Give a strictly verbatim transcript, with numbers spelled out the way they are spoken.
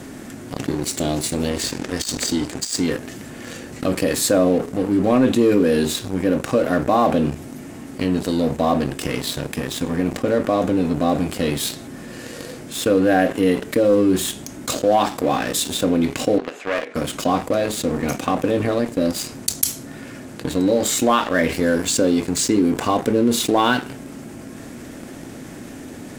I'll do this down so nice and, nice and so you can see it. Okay, so what we want to do is we're going to put our bobbin into the little bobbin case. Okay, so we're going to put our bobbin in the bobbin case so that it goes clockwise. So when you pull the thread, it goes clockwise. So we're going to pop it in here like this. There's a little slot right here, so you can see we pop it in the slot.